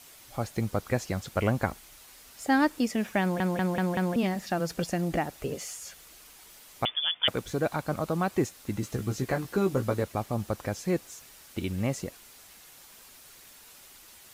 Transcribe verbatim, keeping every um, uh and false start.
hosting podcast yang super lengkap. Sangat user-friendly, seratus persen gratis. Episode akan otomatis didistribusikan ke berbagai platform podcast hits di Indonesia.